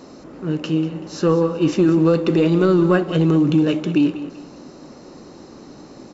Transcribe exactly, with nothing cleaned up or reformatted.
Okay, so if you were to be animal, what animal would you like to be?